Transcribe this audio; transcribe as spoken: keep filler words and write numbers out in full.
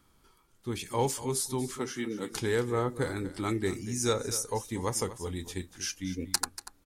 Durch Aufrüstung verschiedener Klärwerke entlang der Isar ist auch die Wasserqualität gestiegen.